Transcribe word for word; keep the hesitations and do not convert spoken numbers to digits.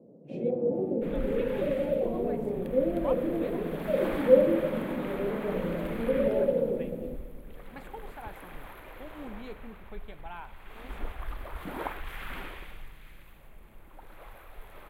Mas como será essa união? Como unir aquilo que foi quebrado?